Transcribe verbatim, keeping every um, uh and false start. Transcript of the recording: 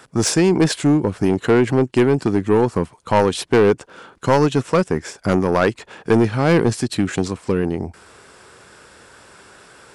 The same is true of the encouragement given to the growth of college spirit, college athletics, and the like in the higher institutions of learning.